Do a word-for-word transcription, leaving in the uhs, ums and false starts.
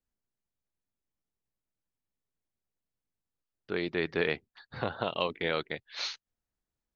对对对，哈哈，OK OK。